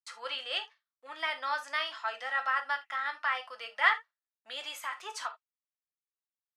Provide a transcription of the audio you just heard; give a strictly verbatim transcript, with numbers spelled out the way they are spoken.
छोरीले उनलाई नजनाई हैदराबादमा काम पाएको देख्दा मेरी साथी छक्क